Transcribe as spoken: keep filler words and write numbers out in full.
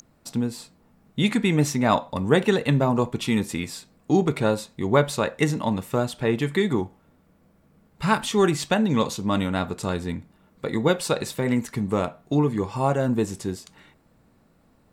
customers, you could be missing out on regular inbound opportunities, all because your website isn't on the first page of Google. Perhaps you're already spending lots of money on advertising, but your website is failing to convert all of your hard-earned visitors